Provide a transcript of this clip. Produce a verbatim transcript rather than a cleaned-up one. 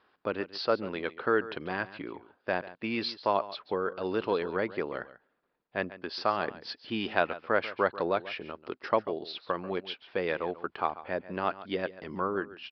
But it suddenly occurred to Matthew that these thoughts were a little irregular, and besides, he had a fresh recollection of the troubles from which Fayette Overtop had not yet emerged.